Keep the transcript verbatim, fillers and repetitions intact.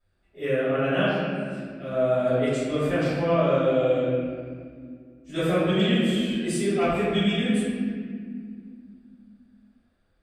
et euh, à la nage. Euh, et tu dois faire, je crois, euh, tu dois faire deux minutes. Et c'est après deux minutes,